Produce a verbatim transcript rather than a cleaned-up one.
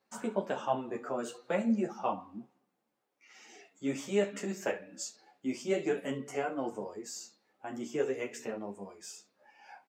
ask people to hum because when you hum, you hear two things. You hear your internal voice and you hear the external voice.